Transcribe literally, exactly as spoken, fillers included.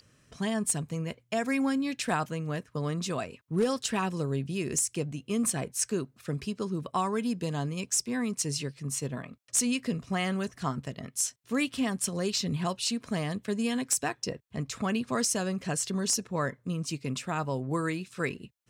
Plan something that everyone you're traveling with will enjoy. Real traveler reviews give the inside scoop from people who've already been on the experiences you're considering, so you can plan with confidence. Free cancellation helps you plan for the unexpected, and twenty-four seven customer support means you can travel worry-free.